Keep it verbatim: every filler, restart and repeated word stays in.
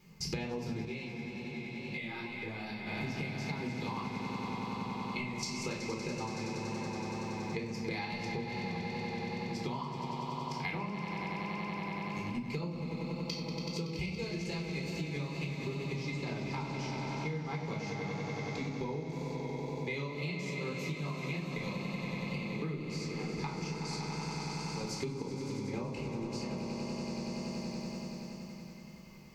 battles in the game, and uh, his Kangaskhan is gone. And it's just like, what the hell is it? It's bad as Pokemon. It's gone. I don't know. Maybe kill him. So Kanga is definitely a female kangaroo because she's got a pouch. Here's my question. Do both male and or female and male kangaroos have pouches? Let's Google. Do male kangaroos have